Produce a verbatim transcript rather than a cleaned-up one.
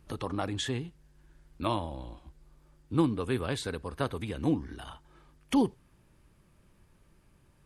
Da tornare in sé? No, non doveva essere portato via nulla. Tutto.